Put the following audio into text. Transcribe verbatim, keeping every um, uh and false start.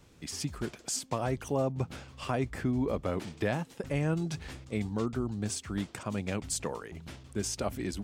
a secret spy club, haiku about death, and a murder mystery coming out story. This stuff is